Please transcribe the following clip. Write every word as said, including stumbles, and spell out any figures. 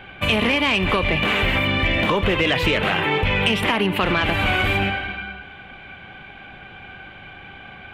Herrera en COPE. COPE de la Sierra. Estar informado.